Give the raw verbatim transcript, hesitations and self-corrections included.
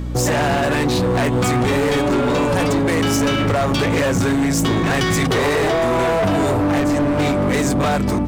Вся раньше о тебе думал, а теперь вся правда, я зависнул на тебе, дураку. Один миг, весь бар тут